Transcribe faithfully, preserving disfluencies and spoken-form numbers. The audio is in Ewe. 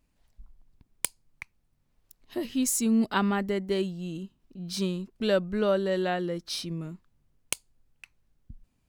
Xexi si ŋu amadede ʋi, dzĩ kple blɔ le la le tsi me.